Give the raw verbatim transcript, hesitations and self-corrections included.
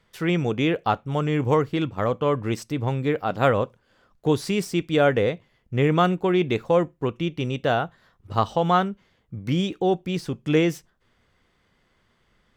শ্ৰীমোদীৰ আত্মনিৰ্ভৰশীল ভাৰতৰ দৃষ্টিভংগীৰ আধাৰত কোচি শ্বিপয়াৰ্ডে নিৰ্মাণ কৰি দেশৰ প্ৰতি তিনিটা ভাসমান বি অ' পি ছুটলেজ